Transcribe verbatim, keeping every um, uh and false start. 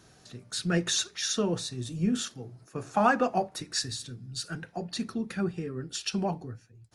makes such sources useful for fiber optic systems and optical coherence tomography.